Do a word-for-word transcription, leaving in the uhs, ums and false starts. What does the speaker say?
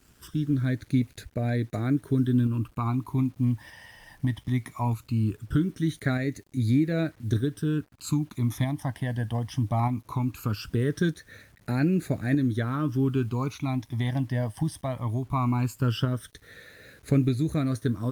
Zufriedenheit gibt bei Bahnkundinnen und Bahnkunden mit Blick auf die Pünktlichkeit. Jeder dritte Zug im Fernverkehr der Deutschen Bahn kommt verspätet an. Vor einem Jahr wurde Deutschland während der Fußball-Europameisterschaft von Besuchern aus dem